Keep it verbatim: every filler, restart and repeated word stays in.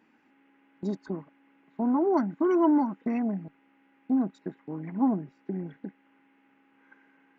実は、そんなもん、それがまあ生命、命ですから、今までしている。